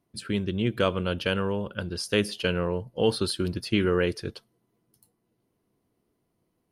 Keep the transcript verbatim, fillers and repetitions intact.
between the new Governor-General and the States-General also soon deteriorated.